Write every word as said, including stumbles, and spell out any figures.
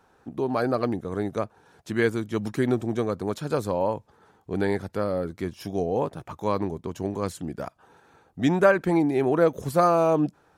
또 많이 나갑니까? 그러니까 집에서 저 묵혀있는 동전 같은 거 찾아서 은행에 갖다 이렇게 주고 다 바꿔가는 것도 좋은 것 같습니다. 민달팽이님, 올해 고삼